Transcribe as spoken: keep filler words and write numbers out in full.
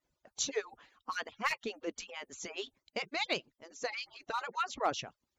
to on hacking the D N C, admitting and saying he thought it was Russia.